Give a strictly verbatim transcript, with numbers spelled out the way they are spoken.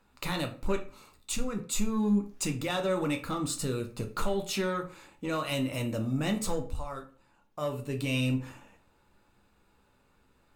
kind of put two and two together when it comes to, to culture, you know, and, and the mental part of the game.